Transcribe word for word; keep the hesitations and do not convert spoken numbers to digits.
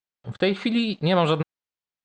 W tej chwili nie mam żadnego